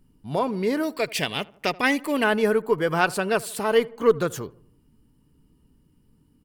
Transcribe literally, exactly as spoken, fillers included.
म मेरो कक्षामा तपाईँको नानीहरूको व्यवहारसँग साह्रै क्रुद्ध छु।